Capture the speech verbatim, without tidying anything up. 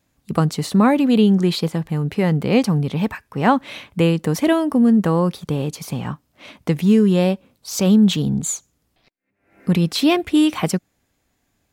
이번 주 Smarty with English에서 배운 표현들 정리를 해봤고요. 내일 또 새로운 구문도 기대해 주세요. The View의 Same Jeans. 우리 지엠피 가족